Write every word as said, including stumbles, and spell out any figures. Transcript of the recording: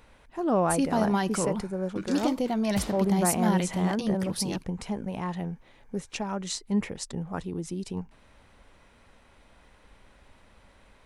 Hello, Idella, Michael. He said to the little girl, Miten teidän mielestä pitäisi määritellä inklusiivisuus? Up intently at him with childish interest in what he was eating.